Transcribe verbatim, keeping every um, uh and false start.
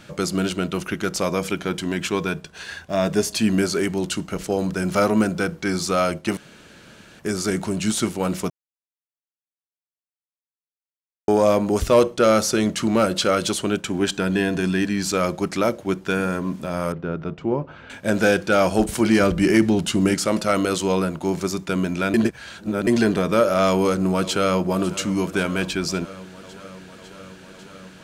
As management of Cricket South Africa, to make sure that uh, this team is able to perform, the environment that is uh, given is a conducive one for them. So, um, without uh, saying too much, I just wanted to wish Dane and the ladies uh, good luck with the, um, uh, the, the tour, and that uh, hopefully I'll be able to make some time as well and go visit them in London, in England rather, uh, and watch uh, one or two of their matches. And